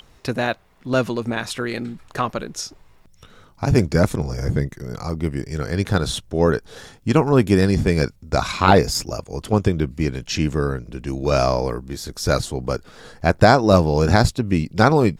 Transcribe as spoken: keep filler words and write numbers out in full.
to that level of mastery and competence? I think definitely. I think I'll give you, you know, any kind of sport, you don't really get anything at the highest level. It's one thing to be an achiever and to do well or be successful, but at that level, it has to be not only